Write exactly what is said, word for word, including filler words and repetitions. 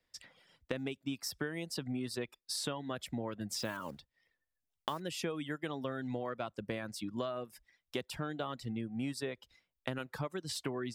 that make the experience of music so much more than sound. On the show, you're going to learn more about the bands you love, get turned on to new music, and uncover the stories